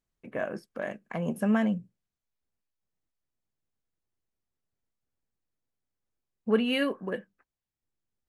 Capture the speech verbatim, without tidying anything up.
it goes, but I need some money. What do you, what,